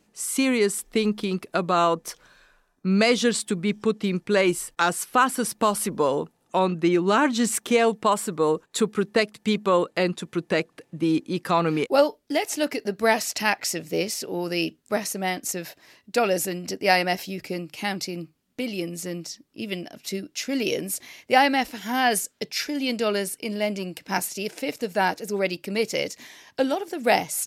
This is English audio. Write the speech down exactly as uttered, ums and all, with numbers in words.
serious thinking about measures to be put in place as fast as possible on the largest scale possible to protect people and to protect the economy. Well, let's look at the brass tacks of this, or the brass amounts of dollars. And at the I M F, you can count in billions and even up to trillions. The I M F has a trillion dollars in lending capacity. A fifth of that is already committed. A lot of the rest